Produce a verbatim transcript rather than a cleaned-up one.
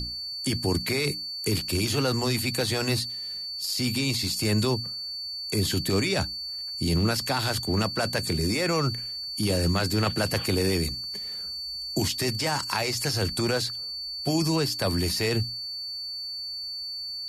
¿Y por qué el que hizo las modificaciones sigue insistiendo en su teoría y en unas cajas con una plata que le dieron y además de una plata que le deben? Usted ya a estas alturas pudo establecer